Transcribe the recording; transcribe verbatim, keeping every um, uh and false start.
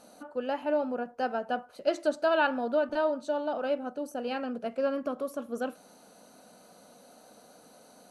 كلها حلوة ومرتبة. طب قشطة، اشتغل على الموضوع ده وان شاء الله قريب هتوصل، يعني انا متأكدة ان انت هتوصل في ظرف